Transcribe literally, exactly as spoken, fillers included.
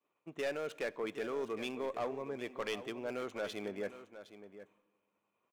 vinte anos que acoitelou o domingo a un home de corenta e un anos nas inmediacións